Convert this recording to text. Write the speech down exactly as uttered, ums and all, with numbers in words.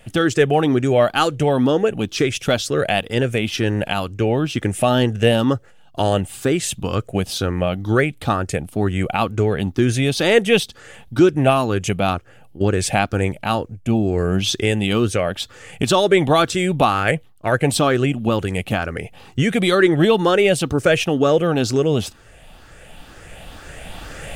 Thursday morning, we do our Outdoor Moment with Chase Tressler at Innovation Outdoors. You can find them on Facebook with some uh, great content for you outdoor enthusiasts and just good knowledge about what is happening outdoors in the Ozarks. It's all being brought to you by Arkansas Elite Welding Academy. You could be earning real money as a professional welder in as little as